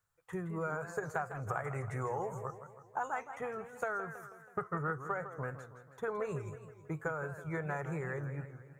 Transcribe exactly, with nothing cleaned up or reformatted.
to, uh, since I've invited you over, I like to serve refreshments to me because you're not here and you